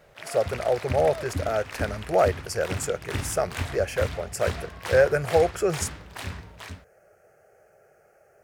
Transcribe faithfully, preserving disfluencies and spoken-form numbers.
Så att den automatiskt är tenant-wide, det vill säga den söker i samtliga SharePoint-sajter. Den har också en